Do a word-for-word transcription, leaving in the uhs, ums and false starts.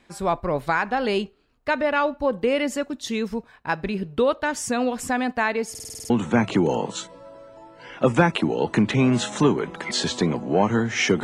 Caso aprovada a lei, caberá ao Poder Executivo abrir dotação orçamentária. Vacuoles. A vacuole contains fluid consisting of water, sugar,